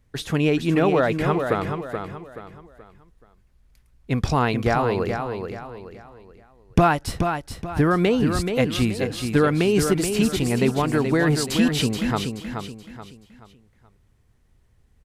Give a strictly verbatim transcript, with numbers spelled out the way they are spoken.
Verse twenty-eight, you know where I come from, implying Galilee. But, but they're amazed at Jesus. They're amazed at his teaching, and they wonder where his teaching comes from.